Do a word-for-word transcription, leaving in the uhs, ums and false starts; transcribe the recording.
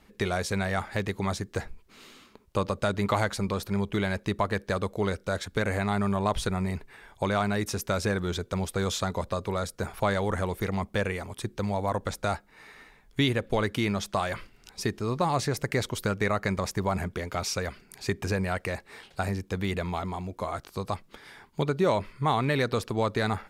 nettiläisenä ja heti kun mä sitten tota, täytin kahdeksantoista, niin mut ylennettiin pakettiautokuljettajaksi perheen ainoana lapsena, niin oli aina itsestäänselvyys, että musta jossain kohtaa tulee sitten faija urheilufirman periä, mutta sitten mua vaan rupesi tämä viihdepuoli kiinnostaa ja sitten tota asiasta keskusteltiin rakentavasti vanhempien kanssa ja sitten sen jälkeen lähdin sitten viihdemaailmaan mukaan. Että tota, mutta et joo, mä oon neljätoistavuotiaana